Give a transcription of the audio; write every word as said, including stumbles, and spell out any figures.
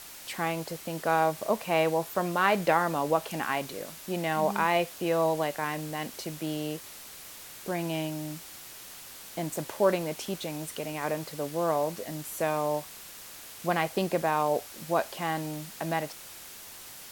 trying to think of, okay, well, for my Dharma, what can I do? You know, mm-hmm. I feel like I'm meant to be bringing and supporting the teachings, getting out into the world. And so when I think about what can a meditator